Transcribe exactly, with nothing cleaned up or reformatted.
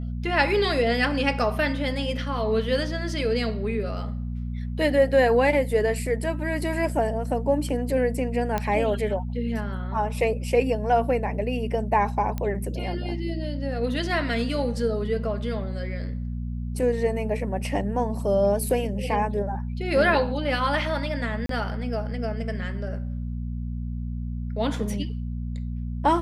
对啊，运动员，然后你还搞饭圈那一套，我觉得真的是有点无语了。对对对，我也觉得是，这不是就是很很公平，就是竞争的，还对呀，有这种对呀，啊，谁谁赢了会哪个利益更大化或者怎么样的，对对对对对，我觉得这还蛮幼稚的。我觉得搞这种人的人，就是那个什么陈梦和孙颖莎，对吧？就有点嗯无聊了。还有那个男的，那个那个那个男的，王楚钦。嗯。啊。